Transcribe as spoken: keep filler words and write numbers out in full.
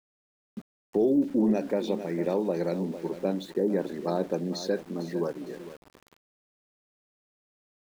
Fou una casa pairal de gran importància i arribà a tenir set masoveries.